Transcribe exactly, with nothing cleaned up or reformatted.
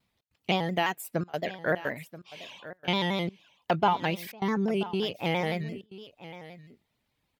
and that's the Mother and Earth. The Mother Earth. And about and my family, about my family and, and